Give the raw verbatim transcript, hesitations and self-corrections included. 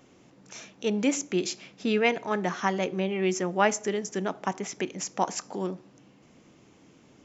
in this speech he went on the highlight many reason why students do not participate in sports school